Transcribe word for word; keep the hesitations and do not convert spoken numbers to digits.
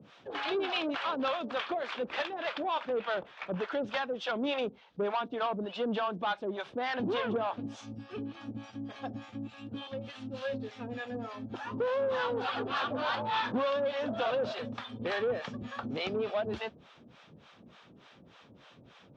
Meaning on the hooks, of course, the kinetic wallpaper of the Chris Gethard Show. Meaning they want you to open the Jim Jones box. Are you a fan of Jim Jones? It's delicious. I don't know. Well, it is delicious. There it is. Mamie, what is it?